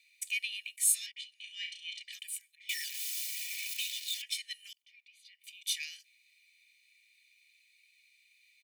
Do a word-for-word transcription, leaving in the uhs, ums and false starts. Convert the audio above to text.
getting an exciting new idea to come to fruition. It will launch in the not too distant future.